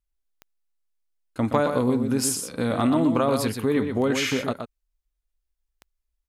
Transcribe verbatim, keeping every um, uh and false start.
Compile with this uh, unknown browser query больше от